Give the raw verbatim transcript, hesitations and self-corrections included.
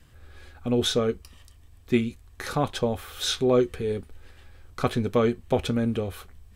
and also the cut off slope here, cutting the bo bottom end off,